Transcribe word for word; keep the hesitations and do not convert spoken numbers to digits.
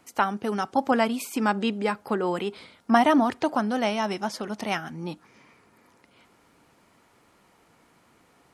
stampe, una popolarissima Bibbia a colori, ma era morto quando lei aveva solo tre anni.